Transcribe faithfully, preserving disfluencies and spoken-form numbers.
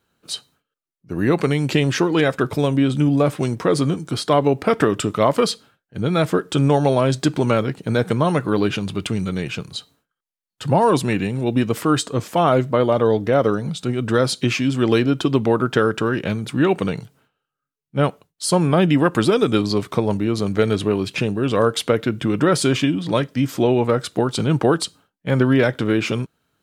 The reopening came shortly after Colombia's new left-wing president, Gustavo Petro, took office in an effort to normalize diplomatic and economic relations between the nations. Tomorrow's meeting will be the first of five bilateral gatherings to address issues related to the border territory and its reopening. Now, some ninety representatives of Colombia's and Venezuela's chambers are expected to address issues like the flow of exports and imports and the reactivation